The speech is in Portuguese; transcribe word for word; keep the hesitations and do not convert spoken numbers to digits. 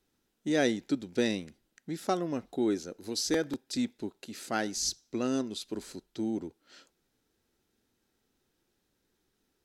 E aí, tudo bem? Me fala uma coisa, você é do tipo que faz planos para o futuro